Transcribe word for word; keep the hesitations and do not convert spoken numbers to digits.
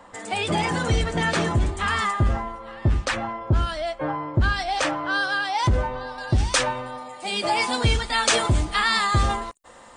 Hey, there's a way without you. Ah. Oh yeah, oh yeah, oh yeah. Hey, there's a way without you.